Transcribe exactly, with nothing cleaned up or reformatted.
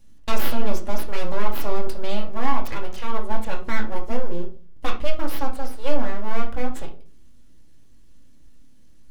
As soon as this made Lord so into me, what, on account of what I thought within me, that people such as you are were approaching.